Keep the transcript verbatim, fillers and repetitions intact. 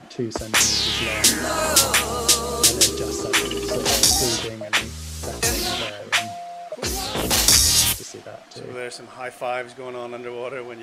two sentences long, and then just that sort of reading and setting there, and uh, to see that too. So there's some high fives going on underwater when you